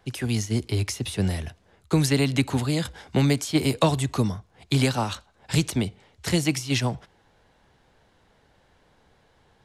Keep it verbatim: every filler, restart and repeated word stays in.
sécurisé et exceptionnel. Comme vous allez le découvrir, mon métier est hors du commun. Il est rare, rythmé, très exigeant,